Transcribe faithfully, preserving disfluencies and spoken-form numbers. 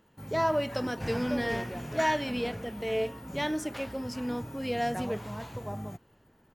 Ya voy, tómate una, ya diviértete, ya no sé qué, como si no pudieras divertirte.